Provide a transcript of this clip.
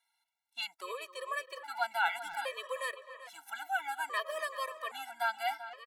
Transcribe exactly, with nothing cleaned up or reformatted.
என் தோழி திருமணத்திற்கு வந்த அழகு கலை நிபுணர் எவ்வளவு அழகா நகை அலங்காரம் பண்ணியிருந்தாங்க.